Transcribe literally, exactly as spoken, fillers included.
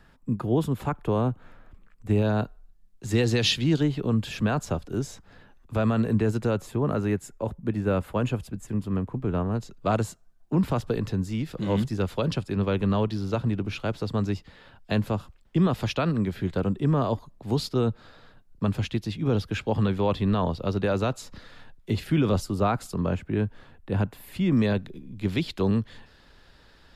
einen großen Faktor, der sehr, sehr schwierig und schmerzhaft ist, weil man in der Situation, also jetzt auch bei dieser Freundschaftsbeziehung zu meinem Kumpel damals, war das unfassbar intensiv mhm. auf dieser Freundschaftsebene, weil genau diese Sachen, die du beschreibst, dass man sich einfach immer verstanden gefühlt hat und immer auch wusste, man versteht sich über das gesprochene Wort hinaus. Also der Ersatz, ich fühle, was du sagst zum Beispiel, der hat viel mehr Gewichtung.